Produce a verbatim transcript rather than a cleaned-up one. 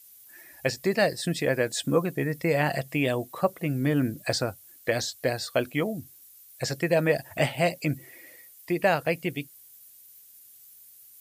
Altså det, der synes jeg, der er det smukke ved det, det er, at det er jo kobling mellem altså deres, deres religion. Altså det der med at have en, det der er rigtig vigtigt,